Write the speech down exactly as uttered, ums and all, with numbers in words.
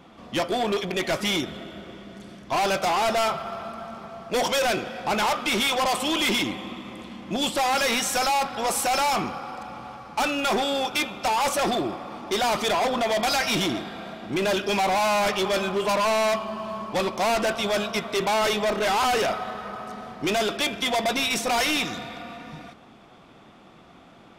يقول ابن كثير قال تعالى مخبرا عن عبده ورسوله موسى عليه الصلاة والسلام أنه ابتعثه إلى فرعون وملئه من الأمراء والوزراء والقادة والاتباع والرعاية من القبط وبني إسرائيل